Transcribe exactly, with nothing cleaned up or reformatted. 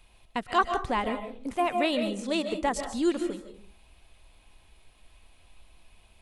I've got the platter, and that rain has laid the dust beautifully.